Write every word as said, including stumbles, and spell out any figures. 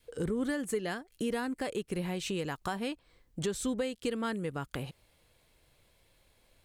Rural ضلع ایران کا ایک رہائشی علاقہ ہے جو صوبہ کرمان میں واقع ہے۔